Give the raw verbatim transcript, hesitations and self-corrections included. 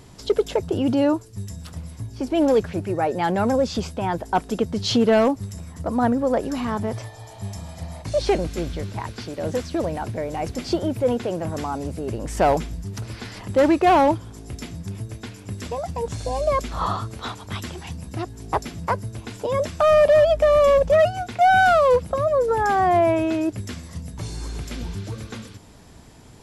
stupid trick that you do. She's being really creepy right now. Normally she stands up to get the Cheeto, but Mommy will let you have it. You shouldn't feed your cat Cheetos. It's really not very nice, but she eats anything that her mommy's eating. So there we go. Come on, stand up. Oh, follow by, come on. Up, up, up. Stand. Oh, there you go. There you go. Follow by.